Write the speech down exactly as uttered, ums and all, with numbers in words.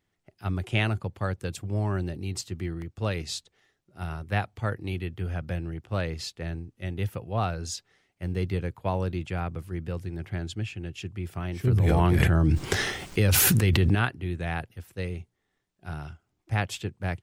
a mechanical part that's worn that needs to be replaced, uh, that part needed to have been replaced. And, and if it was, and they did a quality job of rebuilding the transmission, it should be fine should for the long okay. term. If they did not do that, if they uh, patched it back